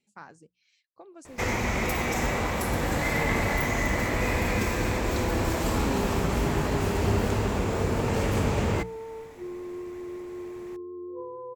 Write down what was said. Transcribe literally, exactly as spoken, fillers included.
fase. Como vocês...